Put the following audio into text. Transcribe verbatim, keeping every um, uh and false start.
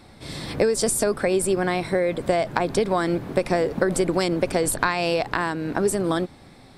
It was just so crazy when I heard that I did one because, or did win because I, um, I was in London.